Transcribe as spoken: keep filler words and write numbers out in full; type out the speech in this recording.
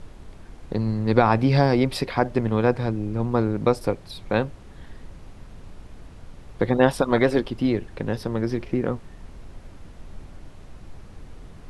ان بعديها يمسك حد من ولادها اللي هم الباستردز، فاهم؟ فكان هيحصل مجازر كتير، كان هيحصل مجازر كتير أوي.